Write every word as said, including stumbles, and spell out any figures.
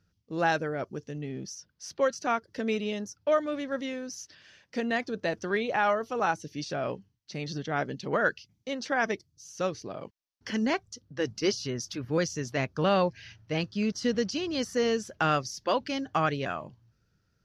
lather up with the news, sports talk, comedians, or movie reviews. Connect with that three-hour philosophy show. Change the drive into work in traffic so slow. Connect the dishes to voices that glow. Thank you to the geniuses of spoken audio.